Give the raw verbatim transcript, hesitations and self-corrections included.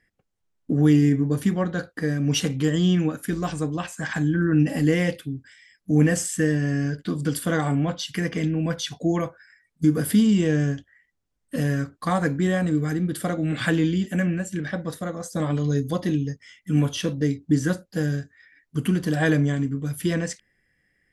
وبيبقى فيه برضك مشجعين واقفين لحظة بلحظة يحللوا النقلات و... وناس آه، تفضل تتفرج على الماتش كده كأنه ماتش كورة. بيبقى فيه آه، آه، قاعدة كبيرة يعني، بيبقوا قاعدين بيتفرجوا محللين. أنا من الناس اللي بحب أتفرج أصلا على لايفات ال- الماتشات دي بالذات، آه، بطولة العالم يعني بيبقى فيها ناس